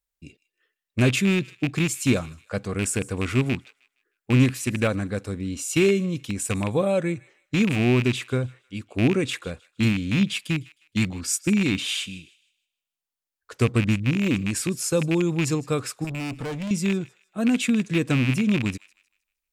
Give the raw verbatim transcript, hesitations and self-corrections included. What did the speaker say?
Ночуют у крестьян, которые с этого живут. У них всегда наготове и сенники, и самовары, и водочка, и курочка, и яички, и густые щи. Кто победнее, несут с собою в узелках скудную провизию, а ночуют летом где-нибудь